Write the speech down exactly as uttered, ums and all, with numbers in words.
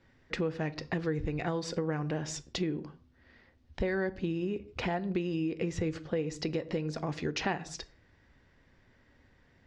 to affect everything else around us too. Therapy can be a safe place to get things off your chest.